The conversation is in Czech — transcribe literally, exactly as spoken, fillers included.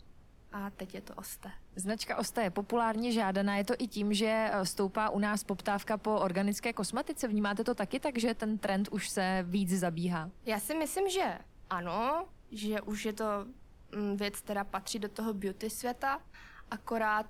A teď je to Oste. Značka Oste je populárně žádaná, je to i tím, že stoupá u nás poptávka po organické kosmetice. Vnímáte to taky tak, že ten trend už se víc zabíhá? Já si myslím, že ano, že už je to věc, která patří do toho beauty světa, akorát